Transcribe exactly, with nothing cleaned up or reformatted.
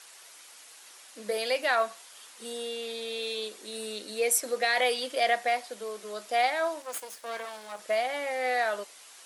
Bem legal. E, e, e esse lugar aí era perto do, do hotel? Vocês foram a pé?